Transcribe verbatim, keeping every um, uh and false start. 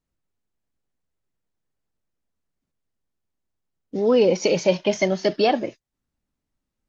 Uy, ese, ese es que ese no se pierde.